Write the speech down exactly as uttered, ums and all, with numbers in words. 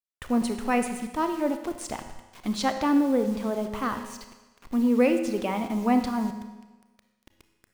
Once or twice as he thought he heard a footstep, and shut down the lid until it had passed, when he raised it again and went on